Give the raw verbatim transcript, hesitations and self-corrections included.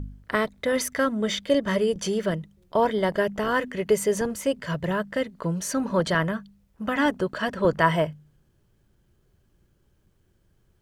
Actors का मुश्किल भरे जीवन और लगातार क्रिटिसिज्म से घबरा कर गुमसुम हो जाना बड़ा दुखद होता है।